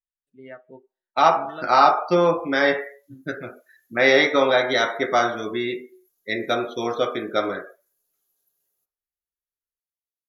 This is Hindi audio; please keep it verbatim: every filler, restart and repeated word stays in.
इसलिए आपको आप मतलब आप तो मैं मैं यही कहूंगा कि आपके पास जो भी इनकम सोर्स ऑफ इनकम है